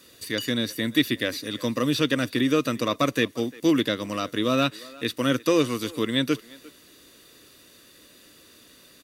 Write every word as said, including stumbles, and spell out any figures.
investigaciones científicas. El compromiso que han adquirido tanto la parte pública como la privada es poner todos los descubrimientos